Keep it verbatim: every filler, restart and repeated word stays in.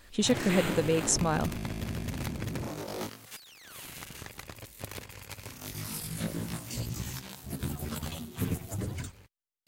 She shook her head with a vague smile.